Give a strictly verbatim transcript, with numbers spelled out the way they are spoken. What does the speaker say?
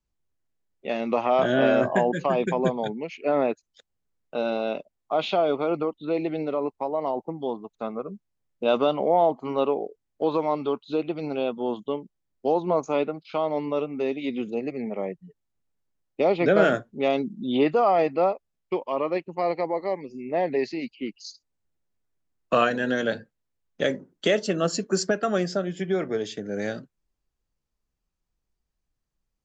Yani daha e, Ee, altı ay falan olmuş. Evet. E, Aşağı yukarı dört yüz elli bin liralık falan altın bozduk sanırım. Ya ben o altınları o, o zaman dört yüz elli bin liraya bozdum. Bozmasaydım şu an onların değeri yedi yüz elli bin liraydı. Değil Gerçekten mi? yani yedi ayda şu aradaki farka bakar mısın? Neredeyse iki x. Aynen öyle. Ya gerçi nasip kısmet ama insan üzülüyor böyle şeylere ya.